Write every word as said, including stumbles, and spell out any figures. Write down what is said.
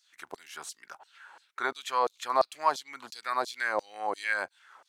이렇게 보내주셨습니다. 그래도 저 전화 통화하신 분들 대단하시네요. 예,